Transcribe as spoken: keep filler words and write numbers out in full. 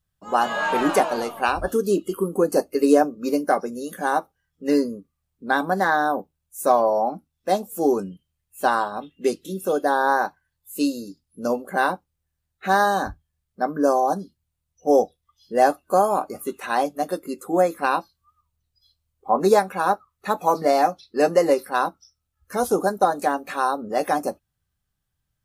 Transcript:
วันไปรู้จักกันเลยครับวัตถุดิบที่คุณควรจัดเตรียมมีดังต่อไปนี้ครับ หนึ่ง. น้ำมะนาว สอง. แป้งฝุ่น สาม. เบกกิ้งโซดา สี่. นมครับ ห้า. น้ำร้อน หก. แล้วก็อย่างสุดท้ายนั่นก็คือถ้วยครับพร้อมหรือยังครับถ้าพร้อมแล้วเริ่มได้เลยครับเข้าสู่ขั้นตอนการทำและการจัด